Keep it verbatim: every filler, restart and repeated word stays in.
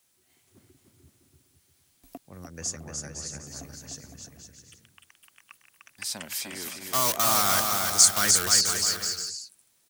What am I missing? Missing, missing, missing, missing, missing, missing. Missing a few. Oh, uh, the spiders.